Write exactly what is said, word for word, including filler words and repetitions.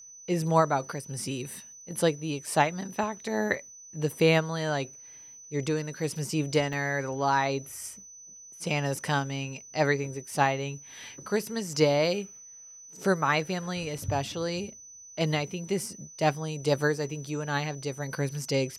is more about Christmas Eve. It's like the excitement factor, the family, like you're doing the Christmas Eve dinner, the lights, Santa's coming, everything's exciting. Christmas Day, for my family especially, and I think this definitely differs. I think you and I have different Christmas Day ex-